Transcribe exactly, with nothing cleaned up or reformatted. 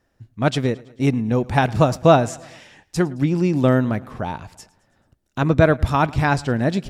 much of it in Notepad plus plus, to really learn my craft. I'm a better podcaster and educator